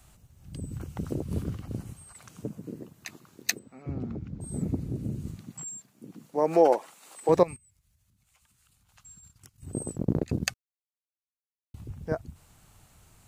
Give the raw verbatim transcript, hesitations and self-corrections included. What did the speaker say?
Mm. One more. Bottom. Yeah.